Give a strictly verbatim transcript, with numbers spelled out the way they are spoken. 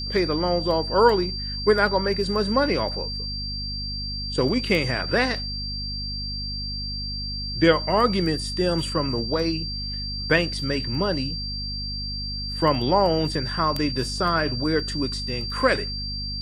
pay the loans off early, we're not going to make as much money off of them. So we can't have that. Their argument stems from the way banks make money from loans and how they decide where to extend credit.